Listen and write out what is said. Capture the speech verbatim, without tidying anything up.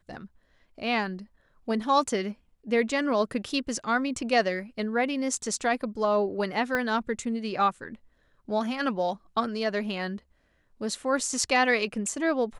them, and, when halted, their general could keep his army together in readiness to strike a blow whenever an opportunity offered, while Hannibal, on the other hand, was forced to scatter a considerable